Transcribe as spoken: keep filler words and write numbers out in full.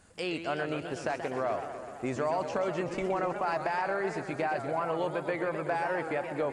eight underneath the second row. These are all Trojan T one oh five batteries. If you guys want a little bit bigger of a battery, if you have to go